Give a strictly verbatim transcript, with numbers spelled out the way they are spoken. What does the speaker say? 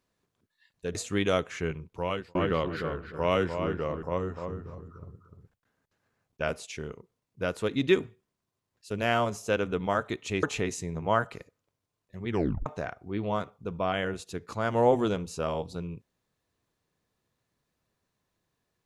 That's reduction. Price reduction. Price reduction. That's true. That's what you do. So now instead of the market chase, we're chasing the market. And we don't want that. We want the buyers to clamber over themselves and